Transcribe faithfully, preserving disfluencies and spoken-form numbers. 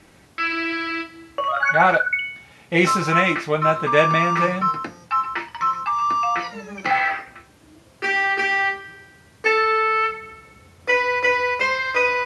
Got it. Aces and eights, wasn't that the dead man's hand?